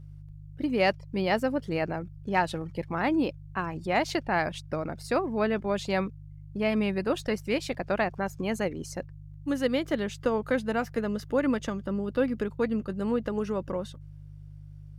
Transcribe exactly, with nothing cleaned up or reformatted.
Привет, меня зовут Лена. Я живу в Германии, а я считаю, что на все воля Божья. Я имею в виду, что есть вещи, которые от нас не зависят. Мы заметили, что каждый раз, когда мы спорим о чем-то, мы в итоге приходим к одному и тому же вопросу.